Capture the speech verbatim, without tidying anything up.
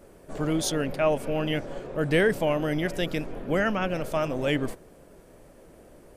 Producer in California or dairy farmer, and you're thinking, where am I going to find the labor?